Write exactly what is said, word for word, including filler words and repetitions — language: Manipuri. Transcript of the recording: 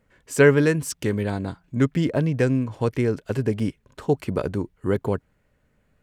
ꯁꯔꯚꯦꯂꯦꯟꯁ ꯀꯦꯃꯦꯔꯥꯅ ꯅꯨꯄꯤ ꯑꯅꯤꯗꯪ ꯍꯣꯇꯦꯜ ꯑꯗꯨꯗꯒꯤ ꯊꯣꯛꯈꯤꯕ ꯑꯗꯨ ꯔꯦꯀꯣꯔꯗ